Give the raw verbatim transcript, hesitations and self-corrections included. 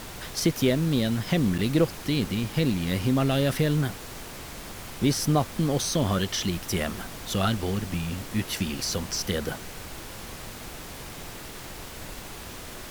sitt hjem i en hemmelig grotte i de hellige Himalaya-fjellene. Hvis natten også har et slikt hjem, så er vår by utvilsomt stedet.